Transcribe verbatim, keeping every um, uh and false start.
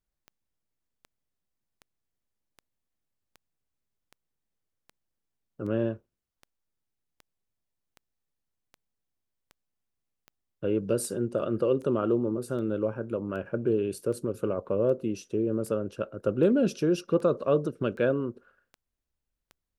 تمام. طيب بس انت انت قلت معلومة مثلا ان الواحد لما يحب يستثمر في العقارات يشتري مثلا شقة، طب ليه ما يشتريش قطعة ارض في مكان